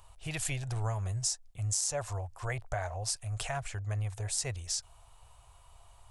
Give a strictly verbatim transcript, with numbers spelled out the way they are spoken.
He defeated the Romans in several great battles and captured many of their cities.